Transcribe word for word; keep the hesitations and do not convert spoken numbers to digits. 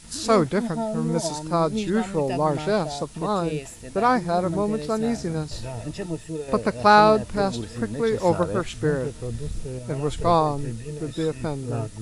So different from Missus Todd's usual largesse of mind that I had a moment's uneasiness. But the cloud passed quickly over her spirit and was gone with the offender.